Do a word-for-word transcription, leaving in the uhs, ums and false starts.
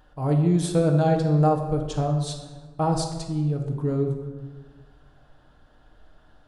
Are you, Sir Knight, in love perchance? Asked he of the grove.